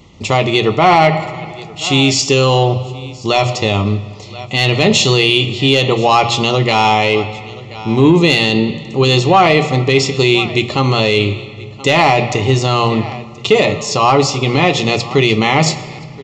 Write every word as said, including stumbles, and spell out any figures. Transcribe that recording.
and tried to get her back, she still left him. And eventually, he had to watch another guy move in with his wife and basically become a dad to his own kids. So obviously, you can imagine that's pretty emasculating.